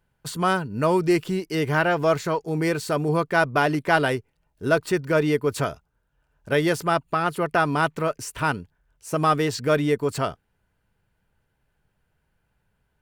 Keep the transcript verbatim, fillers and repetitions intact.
यसमा नौदेखि एघार वर्ष उमेर समूहका बालिकालाई लक्षित गरिएको छ र यसमा पाँचवटा मात्र स्थान समावेश गरिएको छ।